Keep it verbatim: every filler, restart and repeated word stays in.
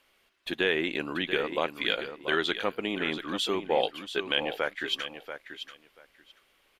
Today, in Riga, Today, Latvia, in Riga, there is a company named Russo Balt that manufactures manufactures manufactures.